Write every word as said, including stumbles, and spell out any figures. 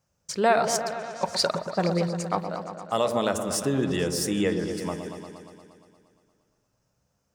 löst också, själva vetenskapen. Alla som har läst en studie ser ju liksom att